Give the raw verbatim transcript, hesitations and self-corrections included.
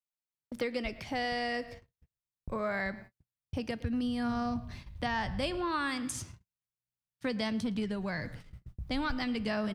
if they're going to cook or pick up a meal, that they want for them to do the work. They want them to go